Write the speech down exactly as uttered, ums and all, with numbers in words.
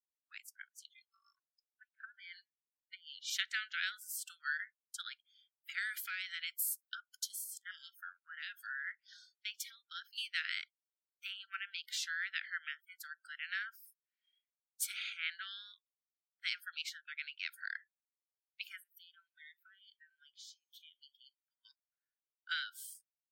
White Scarlet C J call. Like, come in, they shut down Giles' store to, like, verify that it's up to snuff or whatever. They tell Buffy that they want to make sure that her methods are good enough to handle the information that they're going to give her. Because if they don't verify it, then, like, she can't be capable of